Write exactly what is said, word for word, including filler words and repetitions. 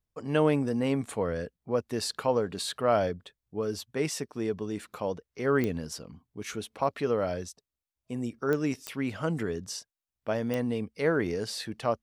knowing the name for it, what this color described was basically a belief called Arianism, which was popularized in the early three hundreds by a man named Arius, who taught